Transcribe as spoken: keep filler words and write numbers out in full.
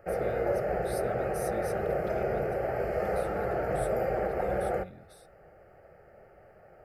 Hacia Xbox Seven Seas Entertainment, en su distribución para Estados Unidos.